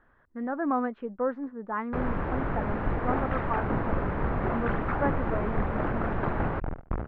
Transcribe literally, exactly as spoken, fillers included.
In another moment she had burst into the dining room of twenty-seven, sprung up her closet and moved expressively into the